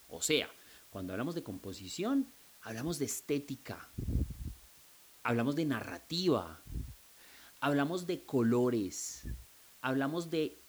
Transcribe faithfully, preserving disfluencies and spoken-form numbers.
O sea, cuando hablamos de composición, hablamos de estética, hablamos de narrativa, hablamos de colores, hablamos de